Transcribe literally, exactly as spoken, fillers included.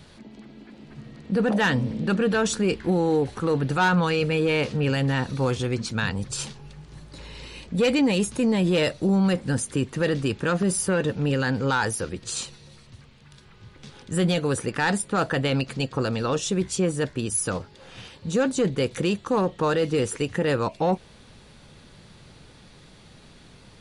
Dobar dan, dobrodošli u Klub dva, moje ime je Milena Božović-Manić. Jedina istina je u umetnosti, tvrdi profesor Milan Lazović. Za njegovo slikarstvo akademik Nikola Milošević je zapisao: Đorđe de Kriko poredio je slikarevo oko